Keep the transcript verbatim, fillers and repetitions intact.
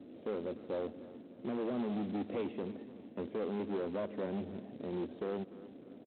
service. So, number one, you'd be patient, and certainly if you're a veteran and you serve